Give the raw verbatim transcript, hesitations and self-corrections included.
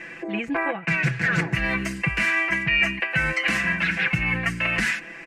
Lesen vor.